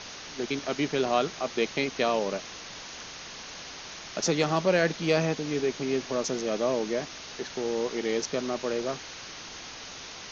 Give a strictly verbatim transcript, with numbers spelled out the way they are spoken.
लेकिन अभी फ़िलहाल अब देखें क्या हो रहा है। अच्छा यहाँ पर ऐड किया है तो ये देखें ये थोड़ा सा ज़्यादा हो गया है, इसको इरेज़ करना पड़ेगा।